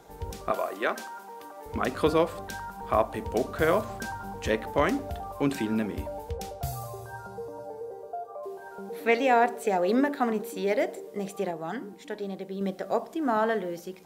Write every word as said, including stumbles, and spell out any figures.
Avaya, Microsoft, H P ProCurve, Checkpoint und vielen mehr. Auf welche Art Sie auch immer kommunizieren, NextEra One steht Ihnen dabei mit der optimalen Lösung